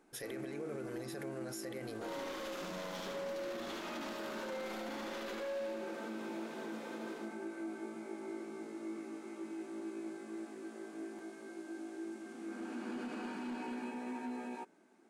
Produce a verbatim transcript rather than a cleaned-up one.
serie película, pero también hicieron una serie animada.